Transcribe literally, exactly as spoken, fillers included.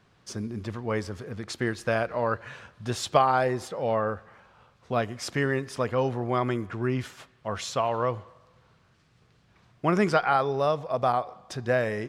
and in different ways have, have experienced that, or despised, or like experienced like overwhelming grief or sorrow. One of the things I, I love about today